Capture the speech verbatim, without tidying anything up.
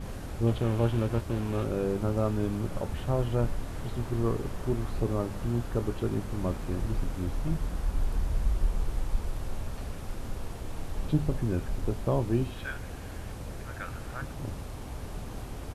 Zaznaczamy właśnie na każdym e, nadanym obszarze. Właśnie kursor na niska, by czytać informacje. Dyscypliński. Czysto finecki. To jest to, wyjść.